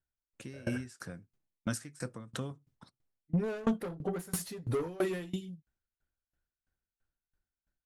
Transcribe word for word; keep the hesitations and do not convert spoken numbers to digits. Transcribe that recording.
Que isso, cara. Mas o que, que você aprontou? Não, então comecei a assistir Dor e aí